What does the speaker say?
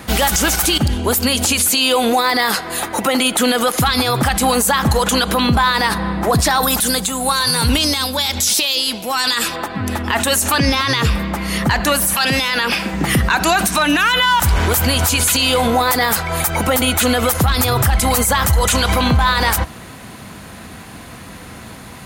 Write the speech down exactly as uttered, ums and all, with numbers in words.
Got drifty, wasnichi sio mwana. Hupendi tunavyofanya wakati wenzako tunapambana. Wachawi tunajuana, mimi na wewe shei bwana. Hatuwezi fanana, hatuwezi fanana, hatuwezi fanana. Wasnichi sio mwana. Hupendi tunavyofanya wakati wenzako tunapambana.